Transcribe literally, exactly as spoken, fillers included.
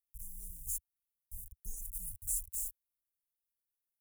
the little, uh, both campuses.